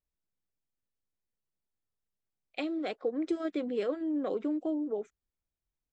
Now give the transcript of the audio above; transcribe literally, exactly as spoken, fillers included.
Em lại cũng chưa tìm hiểu nội dung của bộ.